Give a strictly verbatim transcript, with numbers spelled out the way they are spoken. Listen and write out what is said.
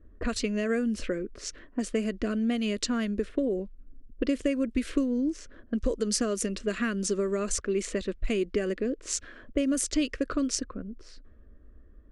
cutting their own throats, as they had done many a time before. But if they would be fools, and put themselves into the hands of a rascally set of paid delegates, they must take the consequence.